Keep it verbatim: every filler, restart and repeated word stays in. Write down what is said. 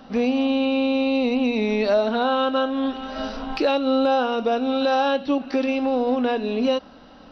به أهانا كلا بل لا تكرمون اليتيم